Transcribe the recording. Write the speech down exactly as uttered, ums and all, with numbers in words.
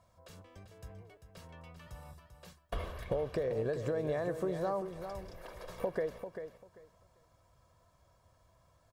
Okay, let's drain the antifreeze now. Okay, okay, okay.